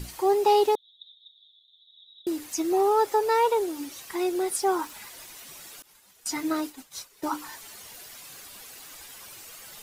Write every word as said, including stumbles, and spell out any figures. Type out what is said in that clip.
込んでいるに呪文を唱えるのを控えましょう。じゃないときっと